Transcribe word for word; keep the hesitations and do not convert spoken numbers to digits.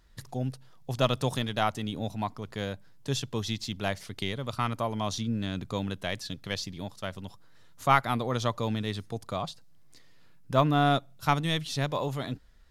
komt, of dat het toch inderdaad in die ongemakkelijke tussenpositie blijft verkeren. We gaan het allemaal zien uh, de komende tijd. Het is een kwestie die ongetwijfeld nog vaak aan de orde zal komen in deze podcast. Dan uh, gaan we het nu eventjes hebben over een